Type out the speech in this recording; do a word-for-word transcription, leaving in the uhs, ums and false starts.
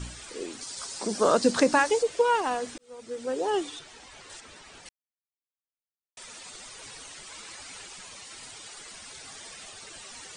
euh, te préparer quoi à ce genre de voyage.